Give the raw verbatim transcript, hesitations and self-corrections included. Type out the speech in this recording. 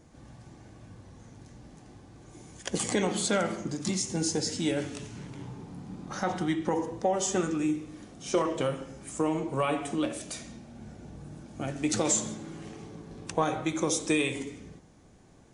As you can observe, the distances here have to be proportionately shorter from right to left, right? Because why? Because the